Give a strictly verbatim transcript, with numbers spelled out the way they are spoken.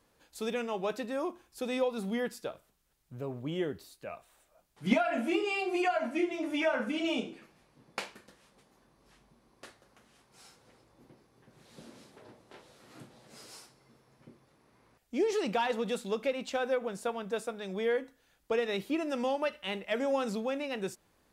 So they don't know what to do, so they do all this weird stuff. The weird stuff. We are winning, we are winning, we are winning! Usually guys will just look at each other when someone does something weird, but in the heat of the moment and everyone's winning and the